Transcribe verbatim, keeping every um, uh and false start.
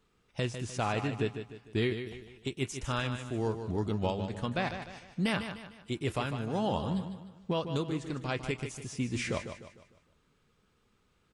has decided that it's time for Morgan Wallen to come back. Now, if I'm wrong, well, nobody's going to buy tickets to see the show.